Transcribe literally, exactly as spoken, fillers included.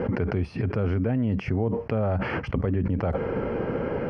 То есть это ожидание чего-то, что пойдет не так.